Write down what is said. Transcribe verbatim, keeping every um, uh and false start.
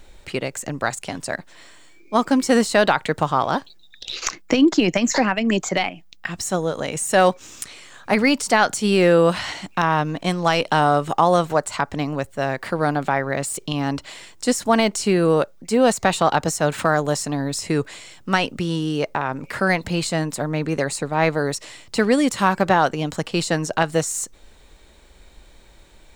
Therapeutics and breast cancer. Welcome to the show, Doctor Puhala. Thank you. Thanks for having me today. Absolutely. So I reached out to you um, in light of all of what's happening with the coronavirus and just wanted to do a special episode for our listeners who might be um, current patients or maybe they're survivors to really talk about the implications of this